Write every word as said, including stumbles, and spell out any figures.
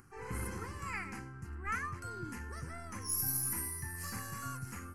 Square! Brownie! Woohoo!